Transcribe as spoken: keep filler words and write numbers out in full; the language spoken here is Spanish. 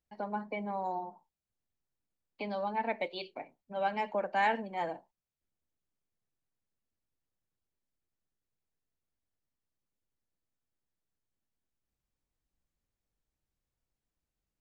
tomas que no, que no van a repetir, pues, no van a cortar ni nada.